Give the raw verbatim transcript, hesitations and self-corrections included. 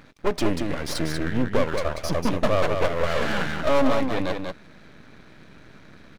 What do you guys do? You better talk to somebody. Oh my goodness.